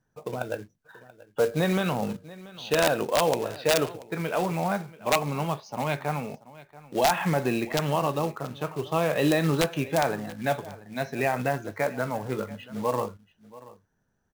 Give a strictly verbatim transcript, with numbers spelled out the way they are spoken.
فاتنين منهم شالوا اه والله شالوا في الترم الاول مواد برغم ان هم في الثانويه كانوا، واحمد اللي كان ورا ده وكان شكله صايع الا انه ذكي فعلا، يعني نبغى الناس اللي هي عندها الذكاء ده موهبه مش مجرد